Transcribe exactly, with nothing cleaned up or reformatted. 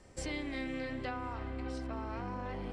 In the darkest fight.